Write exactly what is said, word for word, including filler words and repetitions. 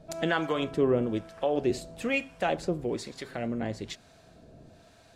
And I'm going to run with all these three types of voicing to harmonize each.